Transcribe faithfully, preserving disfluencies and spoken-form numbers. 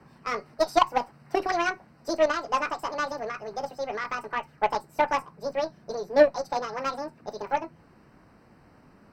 Um, it ships with two twenty round G three mags. It does not take seventy magazines. We, we did this receiver and modified some parts where it takes surplus G three. You can use new H K ninety-one magazines if you can afford them.